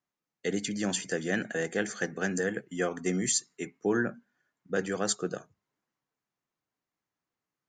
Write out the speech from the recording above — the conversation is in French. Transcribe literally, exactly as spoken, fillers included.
Elle étudie ensuite à Vienne avec Alfred Brendel, Jörg Demus et Paul Badura-Skoda.